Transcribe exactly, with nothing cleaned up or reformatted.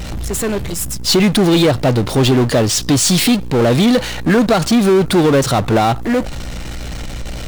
C'est ça notre liste. Chez Lutte ouvrière, pas de projet local spécifique pour la ville. Le parti veut tout remettre à plat. Le